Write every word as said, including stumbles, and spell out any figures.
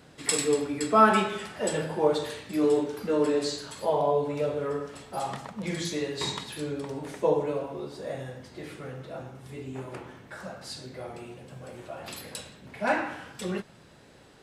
You can go over your body, and of course you'll notice all the other um, uses through photos and different um, video clips regarding the mitochondria. Okay?